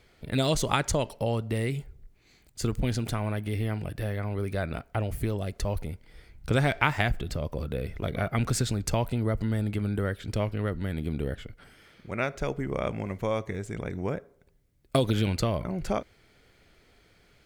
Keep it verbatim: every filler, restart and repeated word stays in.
And also, I talk all day to the point sometimes when I get here, I'm like, dang, I don't really got, no, I don't feel like talking. Because I, ha- I have to talk all day. Like, I, I'm consistently talking, reprimanding, giving direction, talking, reprimanding, giving direction. When I tell people I'm on a podcast, they're like, what? Oh, because you don't talk. I don't talk.